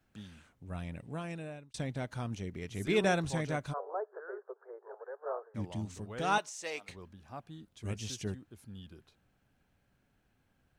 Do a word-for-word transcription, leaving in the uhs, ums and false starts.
B. Ryan at Ryan at Adam Sank dot com, J B at J B at Adam Sank dot com. Like the Facebook page and whatever else you do, for way, God's sake. We'll be happy to register assist you if needed.